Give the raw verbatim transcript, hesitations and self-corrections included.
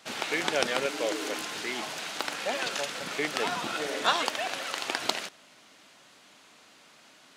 Vrienden, ja, dat was het. Die. Ja? Vrienden. Ah.